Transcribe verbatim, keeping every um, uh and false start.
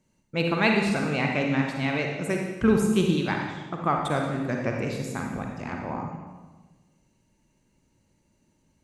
még ha meg is tanulják egymás nyelvét, az egy plusz kihívás a kapcsolat működtetése szempontjából.